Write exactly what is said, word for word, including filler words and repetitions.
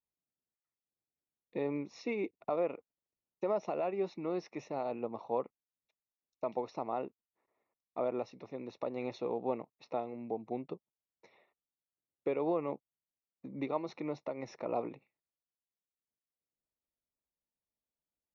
Em, sí, a ver, tema salarios no es que sea lo mejor, tampoco está mal. A ver, la situación de España en eso, bueno, está en un buen punto, pero bueno, digamos que no es tan escalable.